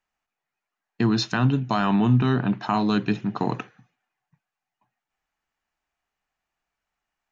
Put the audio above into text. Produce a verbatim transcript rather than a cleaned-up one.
It was founded by Armando and Paulo Bittencourt.